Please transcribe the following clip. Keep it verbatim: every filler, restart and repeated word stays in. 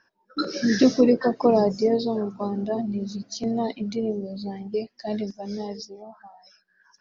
Mu by'ukuri koko radiyo zo mu Rwanda ntizikina indirimbo zanjye kandi mba nazibahaye